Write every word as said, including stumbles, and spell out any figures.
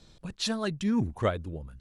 "What shall I do?" cried the woman.